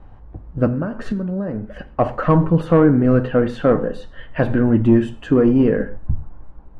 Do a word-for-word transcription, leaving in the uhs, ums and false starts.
The maximum length of compulsory military service has been reduced to a year.